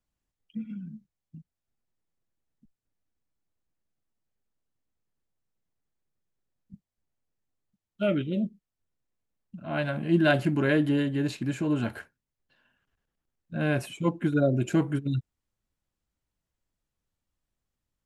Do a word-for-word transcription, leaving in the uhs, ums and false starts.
Tabii canım. Aynen. İllaki buraya ge geliş gidiş olacak. Evet, çok güzeldi, çok güzel.